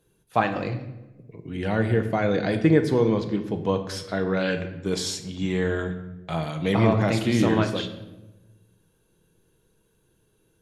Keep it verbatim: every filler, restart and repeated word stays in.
Finally. We are here finally. I think it's one of the most beautiful books I read this year, uh, maybe in the Oh, past thank you few so years. Like, much.